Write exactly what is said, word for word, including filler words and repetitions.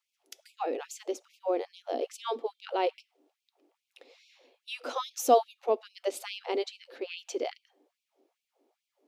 quote, and I've said this before in another example, but like, you can't solve a problem with the same energy that created it.